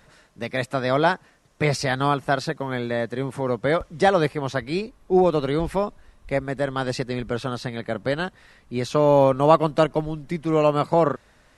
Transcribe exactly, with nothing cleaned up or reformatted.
de cresta de ola, pese a no alzarse con el eh, triunfo europeo. Ya lo dijimos aquí, hubo otro triunfo, que es meter más de siete mil personas en el Carpena, y eso no va a contar como un título a lo mejor